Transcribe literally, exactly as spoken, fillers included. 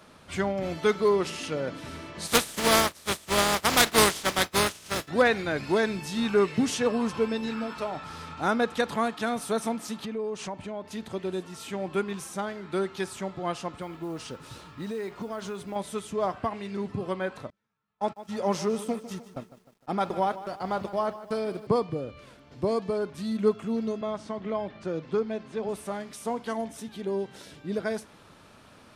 De gauche, ce soir, ce soir, à ma gauche, à ma gauche, Gwen, Gwen dit le boucher rouge de Ménilmontant, un mètre quatre-vingt-quinze, soixante-six kilos, champion en titre de l'édition deux mille cinq de Questions pour un champion de gauche. Il est courageusement ce soir parmi nous pour remettre en, en jeu son titre. À ma droite, à ma droite, Bob. Bob dit le clown aux mains sanglantes, deux mètres zéro cinq, cent quarante-six kilos, il reste